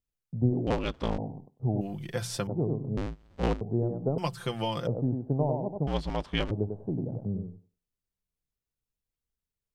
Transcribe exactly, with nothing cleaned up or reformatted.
det året de tog S M-guld. Och den matchen var en finalmatch som var som match jag ville se.